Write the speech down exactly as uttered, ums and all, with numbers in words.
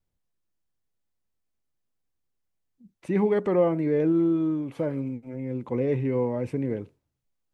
Sí jugué, pero a nivel, o sea, en, en el colegio, a ese nivel.